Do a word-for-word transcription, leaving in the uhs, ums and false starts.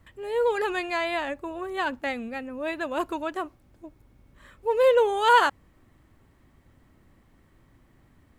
แล้วกูทำยังไงอ่ะกูไม่อยากแต่งเหมือนกันนะเว้ยแต่ว่ากูก็ทำกูไม่รู้อ่ะ